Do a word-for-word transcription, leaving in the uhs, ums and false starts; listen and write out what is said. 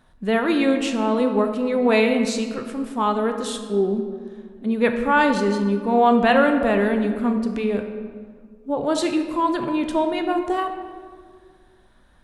There you, Charlie, working your way in secret from Father at the school, and you get prizes, and you go on better and better, and you come to be a... What was it you called it when you told me about that?